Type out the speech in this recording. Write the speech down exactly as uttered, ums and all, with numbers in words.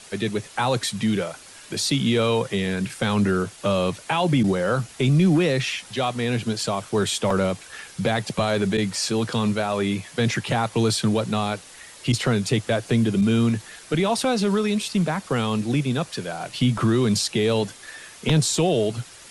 I did with Alex Duda, the C E O and founder of Albiware, a newish job management software startup backed by the big Silicon Valley venture capitalists and whatnot. He's trying to take that thing to the moon, but he also has a really interesting background leading up to that. He grew and scaled and sold